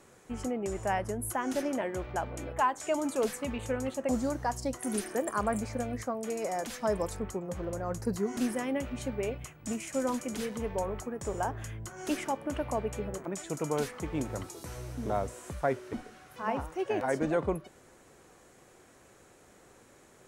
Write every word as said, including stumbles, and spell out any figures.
মিশনে নিয়মিত আয়োজন স্যান্ডালিন আর রূপ লাবণ্য। কাজ কেমন চলছে? বিশ্বরঙের সাথে পুজোর কাজটা একটু ডিফারেন্ট। আমার বিশ্বরঙের সঙ্গে ছয় বছর পূর্ণ হলো, মানে অর্ধযুগ। ডিজাইনার হিসেবে বিশ্বরঙকে ধীরে ধীরে বড় করে তোলা, এই স্বপ্নটা কবে কিভাবে? অনেক ছোট বয়স থেকে ইনকাম করি, ক্লাস ফাইভ থেকে। ফাইভ থেকে? ফাইভে যখন